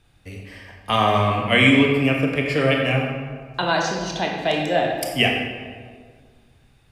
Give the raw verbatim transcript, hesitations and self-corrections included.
Um, are you looking at the picture right now? I'm actually just trying to find it. Yeah.